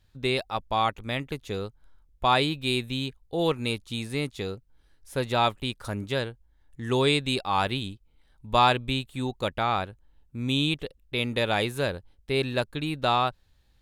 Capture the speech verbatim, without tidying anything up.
दे apartment च पाई गेदी होरनें चीजें च सजावटी खंजर, लोहे दी आरी, बारबेक्यू कटार, मीट टेंडराइज़र ते लकड़ी दा